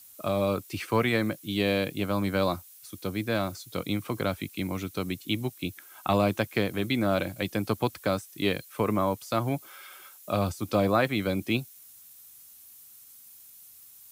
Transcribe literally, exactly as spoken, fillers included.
uh, tých fóriem je, je veľmi veľa. Sú to videá, sú to infografiky, môžu to byť e-booky, ale aj také webináre. Aj tento podcast je forma obsahu. Uh, sú to aj live eventy.